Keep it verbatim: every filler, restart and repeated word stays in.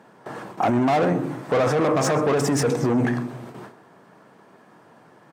a mi madre por hacerla pasar por esta incertidumbre.